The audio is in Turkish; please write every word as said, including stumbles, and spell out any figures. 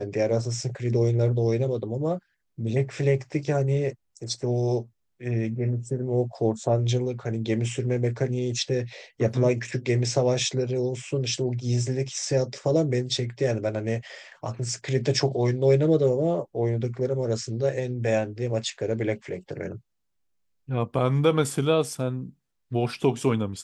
Yani diğer Assassin's Creed oyunlarını oynamadım ama Black Flag'teki hani işte o e, gemi sürme, o korsancılık, hani gemi sürme mekaniği, işte Hı hı. yapılan küçük gemi savaşları olsun, işte o gizlilik hissiyatı falan beni çekti yani. Ben hani Assassin's Creed'de çok oyunda oynamadım ama oynadıklarım arasında en beğendiğim açık ara Black Flag'tir benim. Ya ben de mesela sen Watch Dogs oynamışsın.